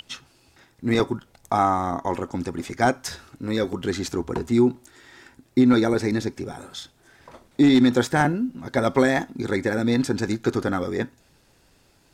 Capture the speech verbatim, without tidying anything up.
no hi ha hagut uh, el recompte verificat, no hi ha hagut registre operatiu i no hi ha les eines activades. I mentrestant, a cada ple i reiteradament se'ns ha dit que tot anava bé.